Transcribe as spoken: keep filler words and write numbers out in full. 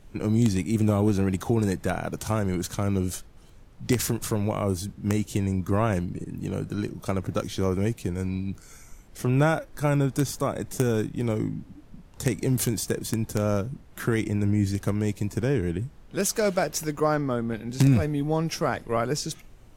no music, even though I wasn't really calling it that at the time. It was kind of different from what I was making in grime, you know, the little kind of production I was making. And from that, kind of just started to, you know, take infant steps into creating the music I'm making today, really. Let's go back to the grime moment and just mm. play me one track, right? Let's just